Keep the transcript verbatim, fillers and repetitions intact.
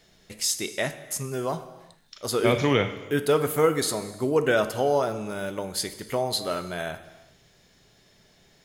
sextioett nu, va? Alltså, jag ut, tror det. Utöver Ferguson, går det att ha en långsiktig plan sådär med